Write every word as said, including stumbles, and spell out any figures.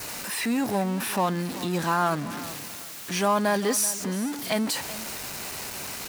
Führung von Iran. Journalisten ent